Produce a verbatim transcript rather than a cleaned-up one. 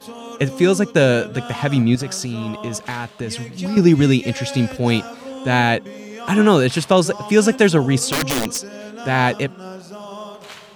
it feels like the like the heavy music scene is at this really, really interesting point that, I don't know, it just feels, feels like there's a resurgence that it